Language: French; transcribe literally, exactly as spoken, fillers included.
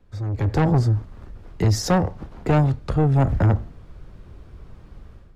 soixante-quatorze et cent quatre-vingt-un.